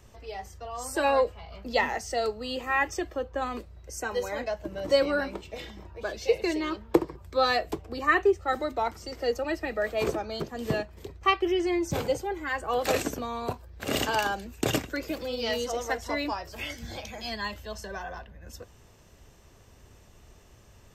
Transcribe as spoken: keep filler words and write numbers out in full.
Yes, but all of so, them are okay. Yeah, so we had to put them somewhere. This one got the most they were, but she's good now. But we had these cardboard boxes because it's almost my birthday, so I'm getting tons of packages in. So this one has all of those small, um, frequently yes, used accessories. And I feel so bad about doing this one.